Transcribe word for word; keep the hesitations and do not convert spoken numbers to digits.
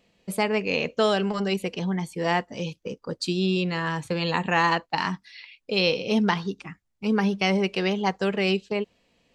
A pesar de que todo el mundo dice que es una ciudad este, cochina, se ven las ratas, eh, es mágica. Es mágica desde que ves la Torre Eiffel.